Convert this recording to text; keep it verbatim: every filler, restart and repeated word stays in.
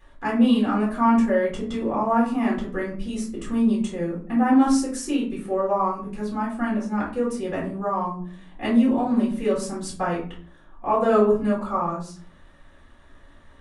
I mean, on the contrary, to do all I can to bring peace between you two, and I must succeed before long, because my friend is not guilty of any wrong, and you only feel some spite, although with no cause.